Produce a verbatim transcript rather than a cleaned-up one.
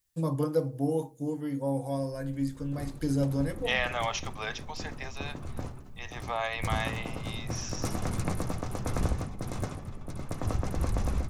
Uma banda boa, cover, igual rola lá de vez em quando, mais pesadona é bom, É, não, cara. acho que o Blood com certeza ele vai mais.